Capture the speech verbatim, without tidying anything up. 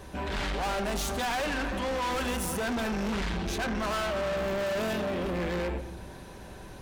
وانا اشتعل طول الزمن شمعة